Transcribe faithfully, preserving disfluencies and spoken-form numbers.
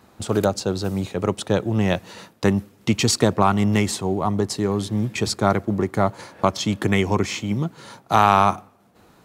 konsolidace v zemích Evropské unie. Ten, ty české plány nejsou ambiciozní. Česká republika patří k nejhorším a